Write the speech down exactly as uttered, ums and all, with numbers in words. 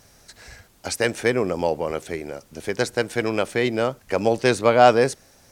Estem fent una molt bona feina. De fet, estem fent una feina que moltes vegades